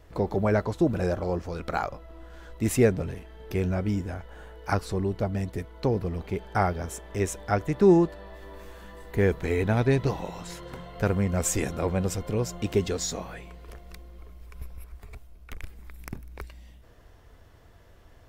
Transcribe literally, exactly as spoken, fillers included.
como es la costumbre de Rodolfo del Prado, diciéndole que en la vida absolutamente todo lo que hagas es actitud. Qué pena de dos termina siendo menos atroz y que yo soy.